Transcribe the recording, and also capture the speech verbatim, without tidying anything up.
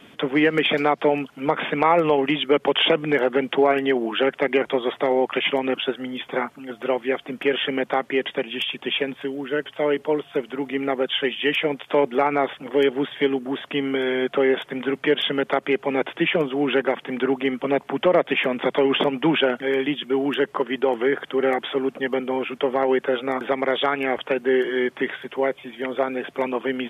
Przygotowujemy się na tą maksymalną liczbę potrzebnych ewentualnie łóżek, tak jak to zostało określone przez ministra zdrowia w tym pierwszym etapie czterdzieści tysięcy łóżek w całej Polsce, w drugim nawet sześćdziesiąt. To dla nas w województwie lubuskim to jest w tym pierwszym etapie ponad tysiąc łóżek, a w tym drugim ponad półtora tysiąca. To już są duże liczby łóżek covidowych, które absolutnie będą rzutowały też na zamrażania wtedy tych sytuacji związanych z planowymi